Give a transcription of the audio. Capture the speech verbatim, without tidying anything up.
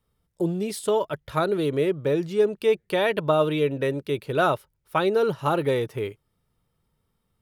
उन्नीस सौ अट्ठानवे में बेल्जियम के कैटबावरिएनडेन के खिलाफ फ़ाइनल हार गए थे।